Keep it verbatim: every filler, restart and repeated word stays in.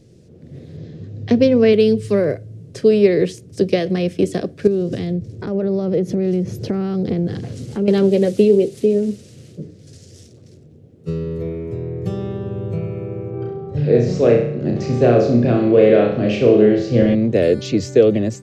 I've been waiting for two years to get my visa approved, and our love is really strong, and I mean, I'm gonna be with you. It's like a two thousand pound weight off my shoulders hearing that she's still gonna